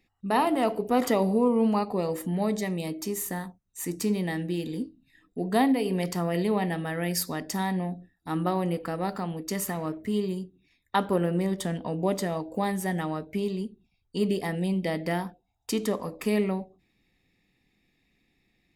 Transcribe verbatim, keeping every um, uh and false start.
Baada ya kupata uhuru mwaka wa elfu moja mia tisa sitini na mbili, Uganda imetawaliwa na marais watano ambao ni Kabaka Mutesa wa pili, Apollo Milton Obote wa kwanza na wa pili, Idi Amin Dada, Tito Okello,